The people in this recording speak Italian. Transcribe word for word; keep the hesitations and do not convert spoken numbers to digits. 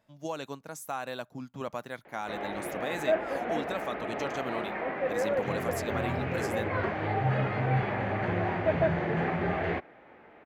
vuole contrastare la cultura patriarcale del nostro paese, oltre al fatto che Giorgia Meloni, per esempio, vuole farsi chiamare il presidente